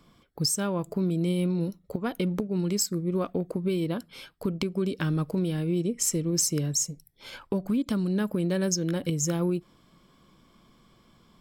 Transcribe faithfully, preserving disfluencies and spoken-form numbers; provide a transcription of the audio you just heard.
ku ssaawa kkumi n'emu kuba ebbugumu lisuubirwa okubeera ku diguli amakumi abiri Celsius. Okuyita mu nnaku endala zonna eza wiiki